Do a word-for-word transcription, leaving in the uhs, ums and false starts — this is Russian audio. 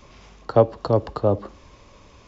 кап кап кап